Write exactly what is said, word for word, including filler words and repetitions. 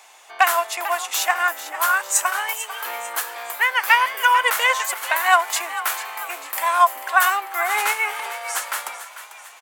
about you was you shining one time. Then I had naughty visions about you in your Calvin Klein braids.